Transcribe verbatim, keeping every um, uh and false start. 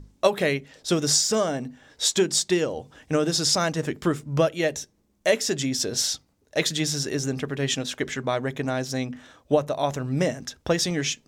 okay, so the sun stood still. You know, this is scientific proof, but yet exegesis, exegesis is the interpretation of Scripture by recognizing what the author meant, placing your